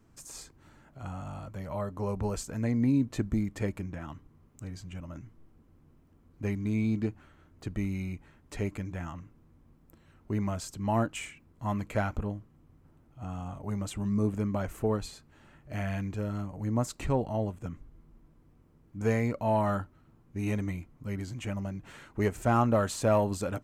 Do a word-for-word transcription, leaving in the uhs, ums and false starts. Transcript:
Uh, they are globalists, and they need to be taken down, ladies and gentlemen. They need to be taken down. We must march on the Capitol. Uh, we must remove them by force, and uh, we must kill all of them. They are the enemy, ladies and gentlemen. We have found ourselves at a